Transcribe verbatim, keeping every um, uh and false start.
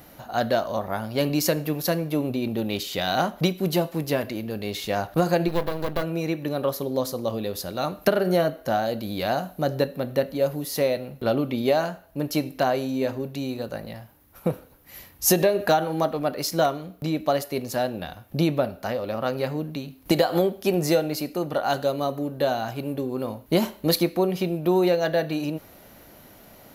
Ada orang yang disanjung-sanjung di Indonesia, dipuja-puja di Indonesia, bahkan digodang-godang mirip dengan Rasulullah shallallahu alaihi wasallam. Ternyata dia madad-madad ya Husain, lalu dia mencintai Yahudi katanya. Sedangkan umat-umat Islam di Palestina sana dibantai oleh orang Yahudi. Tidak mungkin Zionis itu beragama Buddha, Hindu, no. Ya, meskipun Hindu yang ada di